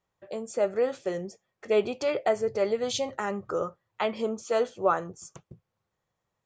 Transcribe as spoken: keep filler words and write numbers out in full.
in several films, credited as a television anchor, and himself once.